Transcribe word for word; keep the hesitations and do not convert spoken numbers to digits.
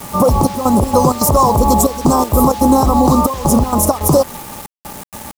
Break the gun handle on your skull. Take a jagged knife and like an animal indulge in non-stop stare.